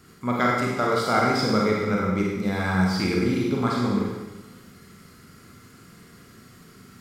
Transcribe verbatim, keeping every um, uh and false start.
Mekar Cipta Lestari sebagai penerbitnya Siri itu masih memberi